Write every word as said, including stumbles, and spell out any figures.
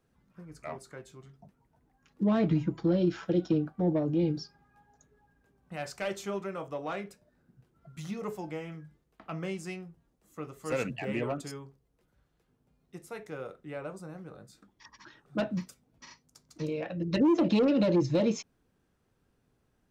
I think it's called no. Sky Children. Why do you play freaking mobile games? Yeah, Sky Children of the Light. Beautiful game. Amazing for the first day ambulance? or two. It's like a... Yeah, that was an ambulance. But... Yeah, there is a game that is very...